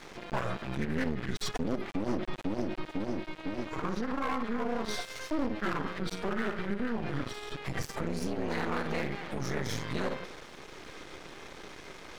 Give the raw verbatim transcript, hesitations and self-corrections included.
Архиепископ разработал супер-пистолет Виллис. Эксклюзивная модель уже ждет.